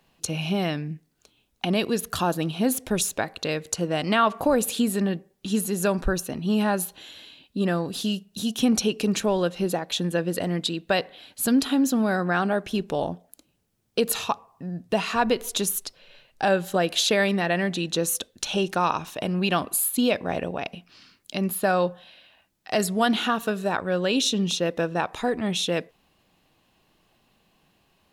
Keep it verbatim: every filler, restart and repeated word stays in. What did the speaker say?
to him. And it was causing his perspective to then. Now, of course, he's in a he's his own person. He has, you know, he he can take control of his actions, of his energy. But sometimes when we're around our people, it's the habits just of like sharing that energy just take off, and we don't see it right away. And so as one half of that relationship, of that partnership,